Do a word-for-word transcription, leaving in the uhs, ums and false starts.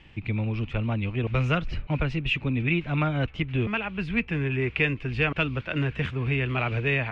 كما موجود في المانيا وغيره. بنزرت اون برانسيب باش يكون بريد اما تيب دو. ملعب بزويتن اللي كانت الجامعه طلبت انها تاخذه هي الملعب هذايا